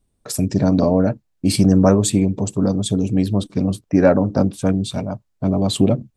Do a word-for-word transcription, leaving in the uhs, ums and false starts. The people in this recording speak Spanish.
que están tirando ahora y sin embargo siguen postulándose los mismos que nos tiraron tantos años a la, a la basura.